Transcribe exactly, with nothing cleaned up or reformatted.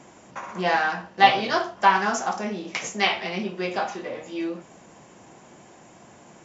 ya like you know Thanos after he snap and then he wake up to that view